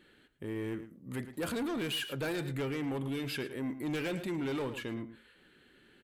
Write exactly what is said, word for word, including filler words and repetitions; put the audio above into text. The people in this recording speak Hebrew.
ויחד עם זאת יש עדיין אתגרים מאוד גדולים שהם אינרנטיים ללוד, שהם